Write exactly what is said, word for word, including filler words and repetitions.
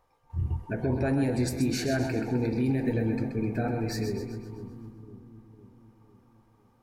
La compagnia gestisce anche alcune linee della metropolitana di Seul.